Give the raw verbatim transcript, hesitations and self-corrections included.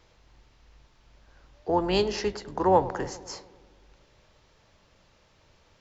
уменьшить громкость